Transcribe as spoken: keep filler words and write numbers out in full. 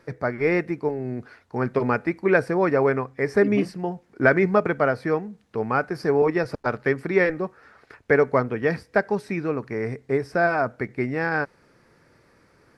espagueti con, con el tomatico y la cebolla. Bueno, ese Ujú. mismo, la misma preparación, tomate, cebolla, sartén friendo, pero cuando ya está cocido, lo que es esa pequeña